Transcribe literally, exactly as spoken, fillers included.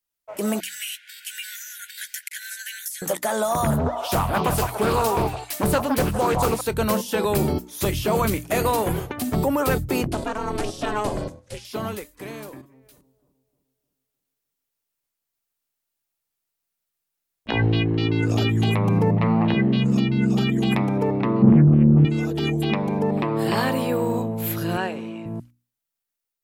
Gimme, gimme, gimme, el calor. Ya me pasa el juego. No sé a dónde voy, solo sé que no llego. Soy yo en mi ego. Como y repito, pero no me lleno. Yo no le creo. Radio frei.